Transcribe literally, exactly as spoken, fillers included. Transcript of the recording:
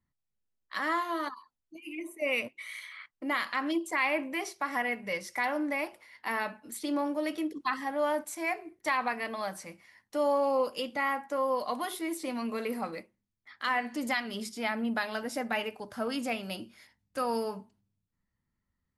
আহ ঠিক আছে। না, আমি চায়ের দেশ পাহাড়ের দেশ, কারণ দেখ, আহ, শ্রীমঙ্গলে কিন্তু পাহাড়ও আছে, চা বাগানও আছে। তো এটা তো অবশ্যই শ্রীমঙ্গলই হবে। আর তুই জানিস যে আমি বাংলাদেশের বাইরে কোথাওই যাই নাই। তো